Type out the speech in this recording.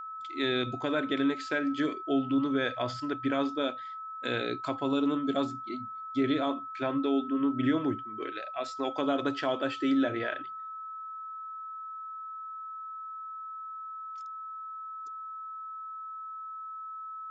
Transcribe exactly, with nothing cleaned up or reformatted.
e, bu kadar gelenekselci olduğunu ve aslında biraz da e, kafalarının biraz geri planda olduğunu biliyor muydun böyle? Aslında o kadar da çağdaş değiller yani.